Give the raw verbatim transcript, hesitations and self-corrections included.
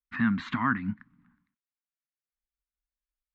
Him starting.